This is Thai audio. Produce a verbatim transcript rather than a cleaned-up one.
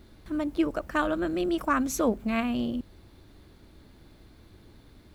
ถ้ามันอยู่กับเขาแล้วมันไม่มีความสุขไง